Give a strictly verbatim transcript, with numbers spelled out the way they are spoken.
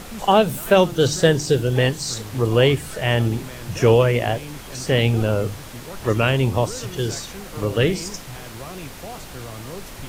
I've felt a sense of immense relief and joy at seeing the remaining hostages released.